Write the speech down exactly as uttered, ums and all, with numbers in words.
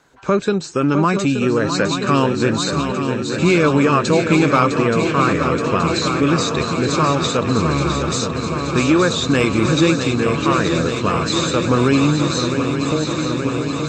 Potent than the mighty U S S Carl Vinson. Here we are talking about the Ohio-class ballistic missile submarines. The U S Navy has eighteen Ohio-class submarines.